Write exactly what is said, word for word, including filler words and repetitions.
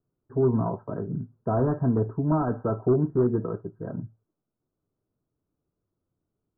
Methoden ausweisen. Daher kann der Tumor als Sarkom fehlgedeutet werden.